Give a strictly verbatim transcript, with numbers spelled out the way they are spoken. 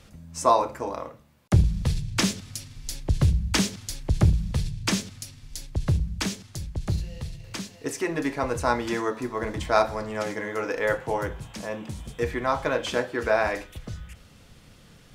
Solid cologne. It's getting to become the time of year where people are going to be traveling, you know, you're going to go to the airport, and if you're not going to check your bag,